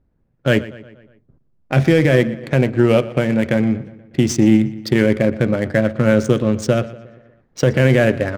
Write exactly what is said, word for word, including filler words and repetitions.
like, I feel like I kind of grew up playing like on P C too. Like I played Minecraft when I was little and stuff, so I kind of got it down.